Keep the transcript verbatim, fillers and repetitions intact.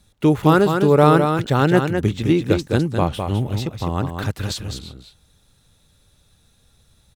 طوفانس دوران اچانک بجلی گژھنن باسنوو اسہِ پان خطرس منز۔